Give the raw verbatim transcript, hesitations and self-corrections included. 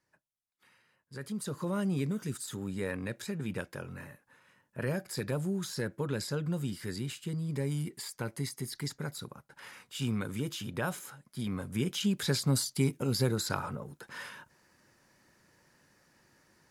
Zatímco chování jednotlivců je nepředvídatelné, reakce davů se podle Seldnových zjištění dají statisticky zpracovat. Čím větší dav, tím větší přesnosti lze dosáhnout.